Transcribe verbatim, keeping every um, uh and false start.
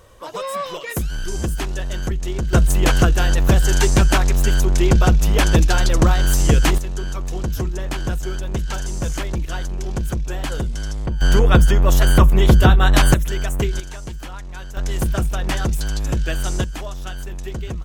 Du bist in der N drei D platziert. Halt deine Fresse, Dicker, da gibt's nicht zu debattieren. Denn deine Rhymes hier, die sind unter Grundschullevel. Das würde nicht mal in der Training reichen, um zu battlen. Du reimst überschätzt auf nicht einmal ernst. Selbst Legastheniker, die fragen, Alter, ist das dein Ernst? Besser nicht vorschreibst den Dick im